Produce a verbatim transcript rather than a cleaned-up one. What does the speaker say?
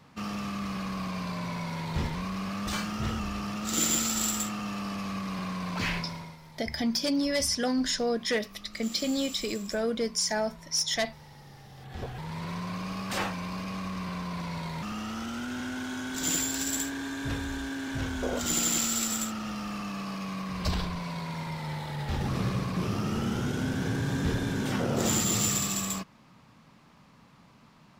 The continuous longshore drift continued to eroded south stretch.